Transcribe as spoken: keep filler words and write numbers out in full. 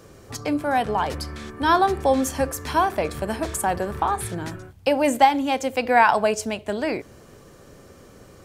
Infrared light. Nylon forms hooks perfect for the hook side of the fastener. It was then he had to figure out a way to make the loop.